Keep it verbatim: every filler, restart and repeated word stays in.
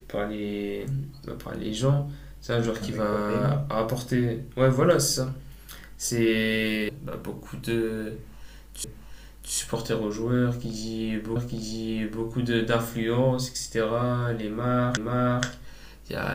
par les, bah, par les gens. C'est un joueur qui Avec va Courtois. apporter. Ouais, voilà, c'est ça. C'est bah, beaucoup de, du supporter aux joueurs qui dit, qui dit beaucoup de- d'influence, et cetera. Les marques, les marques. Il y a